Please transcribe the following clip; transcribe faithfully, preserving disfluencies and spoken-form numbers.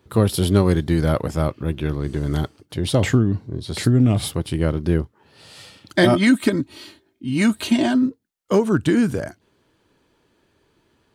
Of course, there's no way to do that without regularly doing that to yourself. True. It's just, True enough. It's what you got to do. And uh, you can, you can overdo that.